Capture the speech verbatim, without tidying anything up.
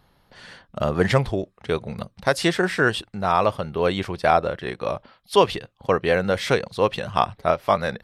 呃纹生图这个功能，它其实是拿了很多艺术家的这个作品或者别人的摄影作品哈，它放在